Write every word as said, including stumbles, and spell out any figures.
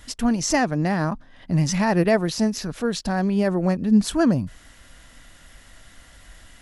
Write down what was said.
He's twenty-seven now and has had it ever since the first time he ever went in swimming.